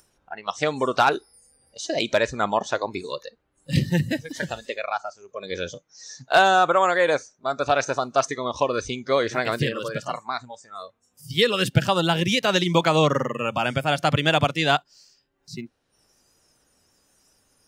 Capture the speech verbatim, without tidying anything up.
Animación brutal. Eso de ahí parece una morsa con bigote. No sé exactamente qué raza se supone que es eso. Uh, pero bueno, Keireth, va a empezar este fantástico mejor de cinco y francamente yo no podría estar más emocionado. Cielo despejado en la grieta del invocador para empezar esta primera partida. Sin